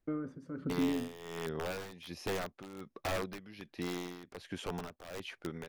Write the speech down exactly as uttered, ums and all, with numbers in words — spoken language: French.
Ouais, c'est ça, il faut Et ouais, j'essaye un peu. Ah, au début, j'étais. Parce que sur mon appareil, tu peux mettre